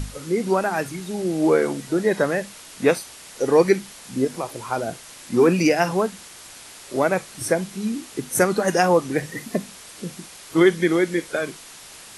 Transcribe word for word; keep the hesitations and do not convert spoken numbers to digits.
ميد وانا عزيزو والدنيا تمام. يس الراجل بيطلع في الحلقه يقول لي يا اهوج، وانا ابتسامتي ابتسامه واحد اهوج بجد ودني الودن الثاني.